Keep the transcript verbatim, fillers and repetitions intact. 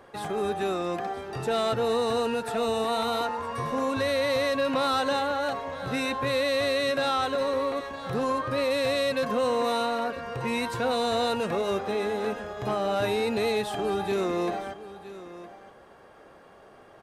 সুযোগ চরণ ছোঁয়া ফুলের মালা দীপের আলো ধূপের ধোঁয়া পিছন হতে পাইনে সুযোগ